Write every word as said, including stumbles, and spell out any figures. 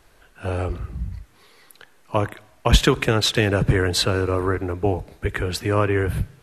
Um, I, I still can't stand up here and say that I've written a book, because the idea of